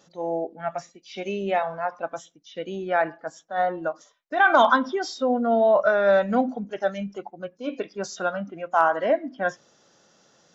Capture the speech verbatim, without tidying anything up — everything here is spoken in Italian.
una pasticceria, un'altra pasticceria, il castello. Però no, anch'io sono eh, non completamente come te, perché io ho solamente mio padre, che era